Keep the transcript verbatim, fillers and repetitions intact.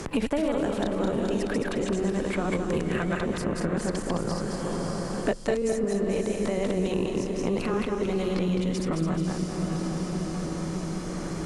If they will ever learn these creatures never travelled the inhabitants of the rest of us, but those who invaded their domains encountered many dangers from them.